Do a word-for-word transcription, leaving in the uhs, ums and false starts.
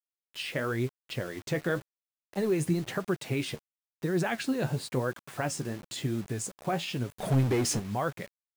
cherry, cherry ticker. Anyways, the interpretation. There is actually a historic precedent to this question of Coinbase and market.